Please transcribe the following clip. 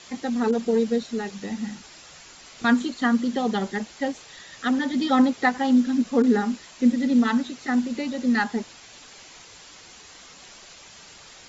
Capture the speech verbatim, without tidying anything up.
একটা ভালো পরিবেশ লাগবে। হ্যাঁ, মানসিক শান্তিটাও দরকার। বিকজ আমরা যদি অনেক টাকা ইনকাম করলাম কিন্তু যদি মানসিক শান্তিটাই যদি না থাকে